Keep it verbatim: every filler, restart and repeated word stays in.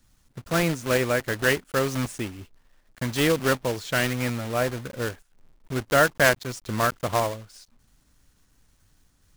The plains lay like a great frozen sea, congealed ripples shining in the light of the earth, with dark patches to mark the hollows.